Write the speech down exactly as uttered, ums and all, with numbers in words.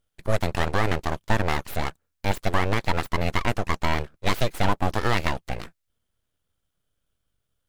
Kuitenkaan voinut ollut törmäyksiä, esti vain näkemästä niitä etukäteen ja siksi lopulta aiheutti ne.